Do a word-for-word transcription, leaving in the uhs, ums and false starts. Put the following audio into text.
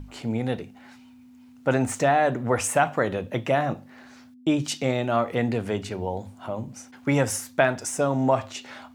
community. But instead, we're separated again, each in our individual homes. We have spent so much